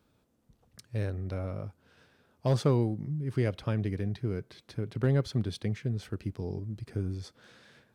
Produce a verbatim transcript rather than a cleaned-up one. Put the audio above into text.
And uh, also, if we have time to get into it, to, to bring up some distinctions for people, because